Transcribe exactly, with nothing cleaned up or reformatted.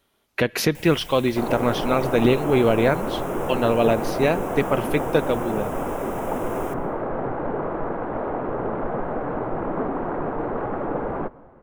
Que accepti els codis internacionals de llengua i variants, on el valencià té perfecta cabuda.